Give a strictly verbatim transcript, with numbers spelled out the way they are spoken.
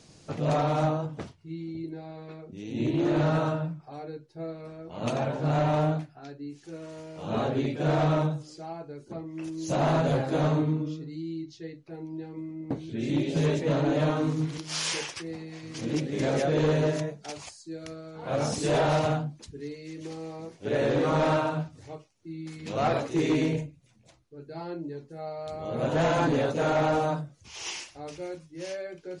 Hina, Hina, Artha, Artha, Adika, Adika, Sadakam, Sadakam, Shri Chaitanyam, Shri Chaitanyam, Nityate, Asya, Asya, Prema, Prema, Bhakti, Bhakti, Vadanyata, Vadanyata, Agadhyaka